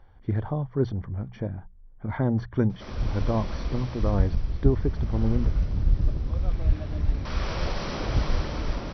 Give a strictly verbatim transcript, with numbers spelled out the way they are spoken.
She had half risen from her chair, her hands clenched, her dark, startled eyes still fixed upon the window.